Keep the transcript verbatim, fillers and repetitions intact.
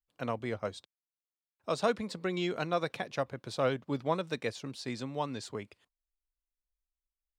and I'll be your host. I was hoping to bring you another catch-up episode with one of the guests from Season one this week.